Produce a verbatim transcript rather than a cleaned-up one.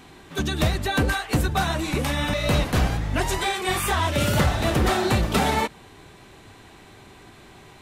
तुझे ले जाना इस बारी है, नच देंगे सारे।